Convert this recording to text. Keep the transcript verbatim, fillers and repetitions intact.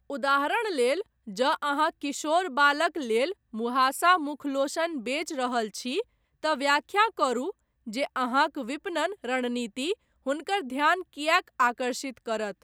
उदाहरण लेल, जँ अहाँ किशोर बालक लेल मुहाँसा मुखलोशन बेचि रहल छी तँ व्याख्या करू जे अहाँक विपणन रणनीति हुनकर ध्यान किएक आकर्षित करत।